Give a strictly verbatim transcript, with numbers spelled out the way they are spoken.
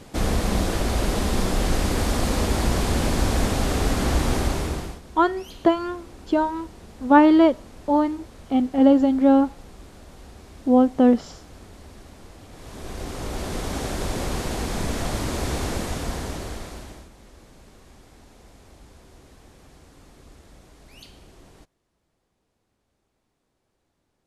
Ong Teng Cheong, Violet Oon, and Alexandra Wolters.